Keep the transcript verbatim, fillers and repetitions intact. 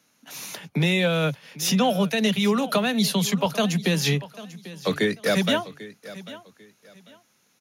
Mais euh, sinon, Roten et Riolo, quand même, ils sont supporters du P S G. Ok. Et après, très bien. Okay. Et après, okay.